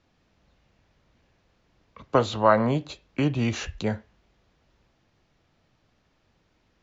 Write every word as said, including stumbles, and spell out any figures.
позвонить иришке